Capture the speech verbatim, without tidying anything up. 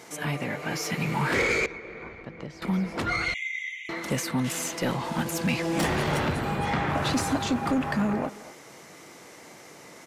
it's either of us anymore. But this one, this one still haunts me. She's such a good girl.